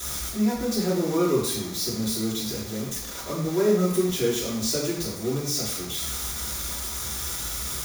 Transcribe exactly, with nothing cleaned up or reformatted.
We happen to have a word or two, said Mister Richards at length, on the way home from church on the subject of women's suffrage.